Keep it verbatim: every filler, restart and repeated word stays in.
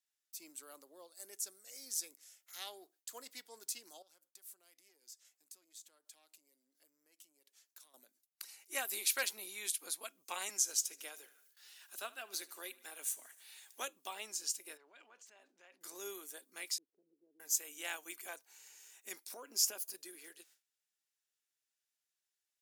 teams around the world. And it's amazing how twenty people on the team all have different ideas until you start talking and, and making it common. Yeah, the expression he used was what binds us together. I thought that was a great metaphor. What binds us together? What, what's that, that glue that makes us come together and say, yeah, we've got important stuff to do here today.